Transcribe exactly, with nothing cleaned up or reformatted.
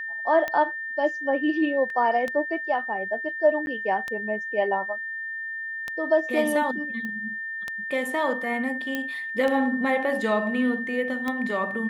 और अब बस वही नहीं हो पा रहा है, तो फिर क्या फायदा, फिर करूंगी क्या फिर मैं इसके अलावा। तो बस यही कैसा है कि होता है कैसा होता है ना कि जब हम हमारे पास जॉब नहीं होती है तब हम जॉब ढूंढ